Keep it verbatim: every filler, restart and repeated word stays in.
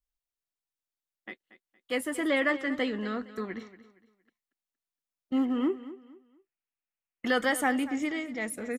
Que se celebra el treinta y uno de octubre. Ujú. Y las otras tan difíciles, ya estás